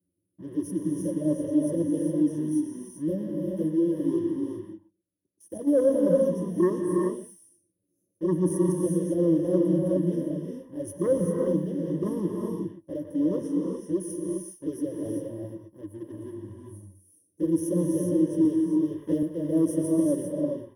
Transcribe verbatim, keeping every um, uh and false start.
Estaria eu na mão de Deus, ou vocês precisaram levar contra mim, mas Deus não me deu para que hoje fosse preservada a vida de Deus. Interessante a gente pegar essa história.